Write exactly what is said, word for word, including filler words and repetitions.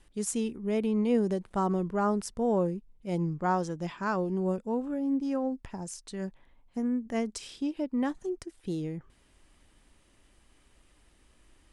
You see, Reddy knew that Farmer Brown's boy and Browser the Hound were over in the Old Pasture, and that he had nothing to fear.